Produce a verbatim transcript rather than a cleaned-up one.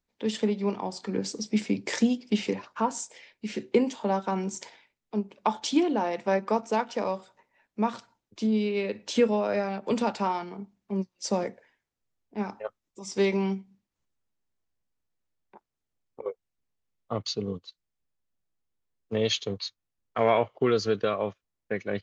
durch Religion ausgelöst ist. Wie viel Krieg, wie viel Hass, wie viel Intoleranz und auch Tierleid, weil Gott sagt ja auch, macht die Tiere euer Untertan und Zeug. Ja, Ja, deswegen, voll. Absolut. Nee, stimmt. Aber auch cool, dass wir da auf der gleichen